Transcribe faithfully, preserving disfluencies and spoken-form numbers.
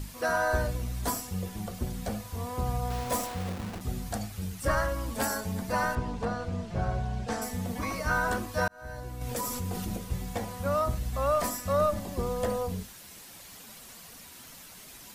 Dun, dun, dun, dun, dun, dun, dun. We are done. Oh, oh, oh, oh.